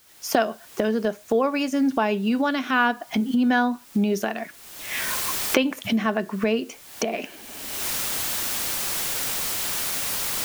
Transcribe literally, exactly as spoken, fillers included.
So those are the four reasons why you want to have an email newsletter. Thanks and have a great day.